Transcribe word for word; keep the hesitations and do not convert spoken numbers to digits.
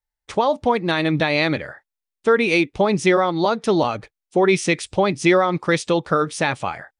twelve point nine millimeters diameter, thirty-eight point zero millimeters lug to lug, forty-six point zero millimeters crystal curved sapphire.